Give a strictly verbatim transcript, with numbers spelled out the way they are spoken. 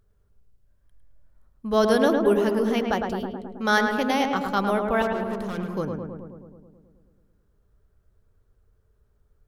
বদনক বুঢ়াগোহাঁই পাতি মান সেনাই আসামৰ পৰা বহু ধন সোণ